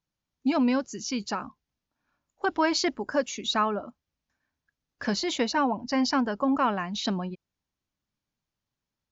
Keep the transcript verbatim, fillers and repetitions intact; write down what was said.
你有没有仔细找？会不会是补课取消了？可是学校网站上的公告栏什么也